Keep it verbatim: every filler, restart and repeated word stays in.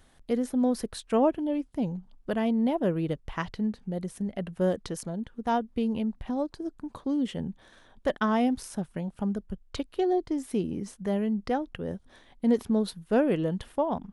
It is the most extraordinary thing, but I never read a patent medicine advertisement without being impelled to the conclusion that I am suffering from the particular disease therein dealt with in its most virulent form.